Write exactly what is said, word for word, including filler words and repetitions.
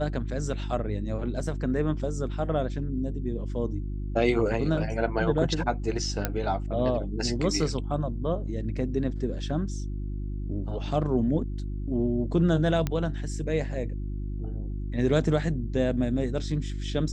كان في عز الحر، يعني هو للاسف كان دايما في عز الحر علشان النادي بيبقى فاضي. ايوه فكنا ايوه ايوه، لما بنستغل ما الوقت يكونش ده. حد لسه بيلعب في النادي من اه الناس وبص الكبيره. سبحان الله، يعني كانت الدنيا بتبقى شمس اه. وحر وموت، وكنا نلعب ولا نحس بأي حاجة. مم. يعني دلوقتي الواحد ما ما يقدرش يمشي في الشمس